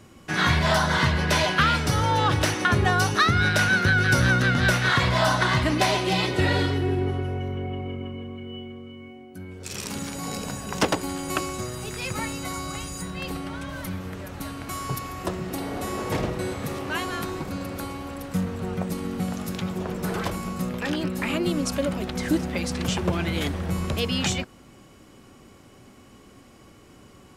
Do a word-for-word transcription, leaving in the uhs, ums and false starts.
Spit up like toothpaste and she wanted in. Maybe you should